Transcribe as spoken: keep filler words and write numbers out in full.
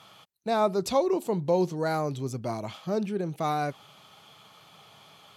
Now, the total from both rounds was about one hundred five.